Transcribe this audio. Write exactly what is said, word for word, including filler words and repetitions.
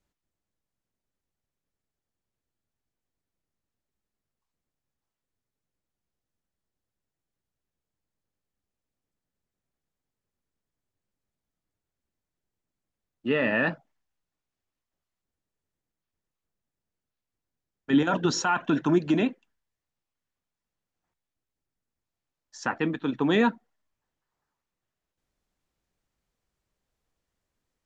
ياه. بلياردو الساعه ب تلتمية جنيه؟ الساعتين ب تلتمية؟